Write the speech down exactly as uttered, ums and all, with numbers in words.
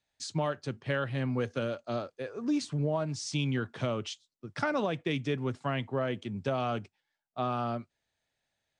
smart to pair him with a, a at least one senior coach, kind of like they did with Frank Reich and Doug. Um,